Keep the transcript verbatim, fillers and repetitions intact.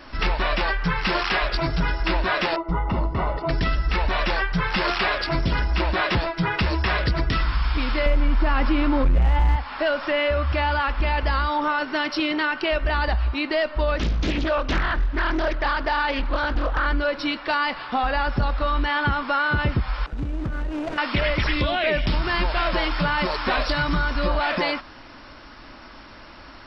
Que delícia de mulher, eu sei o que ela quer, dar um rasante na quebrada e depois se jogar na noitada. E quando a noite cai, olha só como ela vai. A Guete, o perfume é Calvin Klein, tá chamando a atenção.